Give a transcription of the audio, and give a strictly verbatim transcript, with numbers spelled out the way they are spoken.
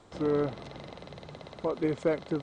uh, what the effect of